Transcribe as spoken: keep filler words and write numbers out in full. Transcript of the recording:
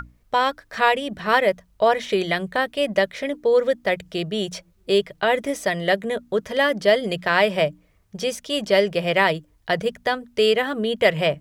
पाक खाड़ी भारत और श्रीलंका के दक्षिण पूर्व तट के बीच एक अर्ध संलग्न उथला जल निकाय है जिसकी जल गहराई अधिकतम तेरह मीटर है।